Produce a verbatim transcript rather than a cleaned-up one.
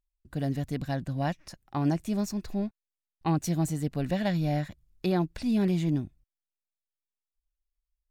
colonne vertébrale droite, en activant son tronc, en tirant ses épaules vers l'arrière et en pliant les genoux.